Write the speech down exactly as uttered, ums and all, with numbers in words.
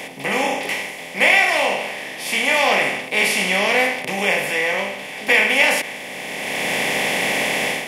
blu, nero. Signori e signore, due a zero per mia